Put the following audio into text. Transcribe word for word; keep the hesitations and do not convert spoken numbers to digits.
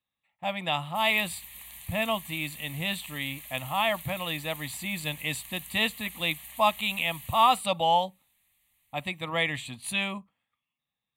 having the highest penalties in history and higher penalties every season is statistically fucking impossible. I think the Raiders should sue.